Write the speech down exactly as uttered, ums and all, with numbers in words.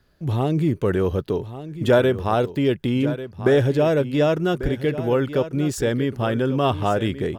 ભાંગી પડ્યો હતો જ્યારે ભારતીય ટીમ બે હજાર અગિયારના ક્રિકેટ વર્લ્ડ કપની સેમિફાઇનલમાં હારી ગઈ.